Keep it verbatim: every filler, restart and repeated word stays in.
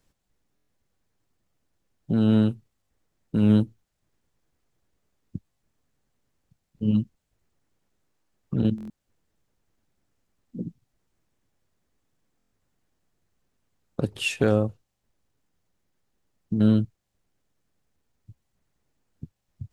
हम्म। हम्म। हम्म। हम्म। अच्छा। हम्म।